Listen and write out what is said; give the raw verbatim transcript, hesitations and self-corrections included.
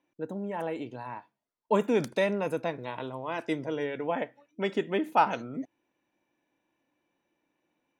แล้วต้องมีอะไรอีกล่ะโอ๊ยตื่นเต้นเราจะแต่งงานแล้วว่าติมทะเลด้วยไม่คิดไม่ฝัน